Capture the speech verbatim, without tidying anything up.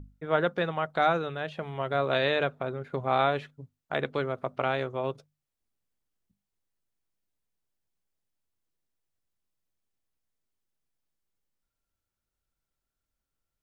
E vale a pena uma casa, né? Chama uma galera, faz um churrasco, aí depois vai pra praia, volta.